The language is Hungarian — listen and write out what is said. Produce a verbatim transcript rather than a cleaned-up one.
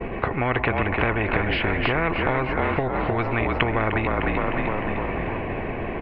marketing tevékenységgel, az fog hozni további